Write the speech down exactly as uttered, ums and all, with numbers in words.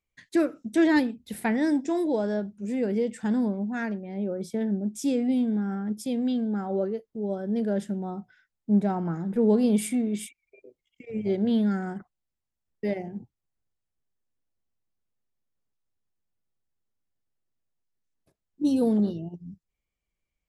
就就像反正中国的不是有些传统文化里面有一些什么借运吗？借命吗？我给我那个什么，你知道吗？就我给你续续续命啊，对利用你，